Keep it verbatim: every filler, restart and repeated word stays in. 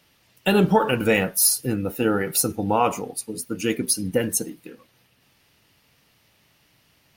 An important advance in the theory of simple modules was the Jacobson density theorem.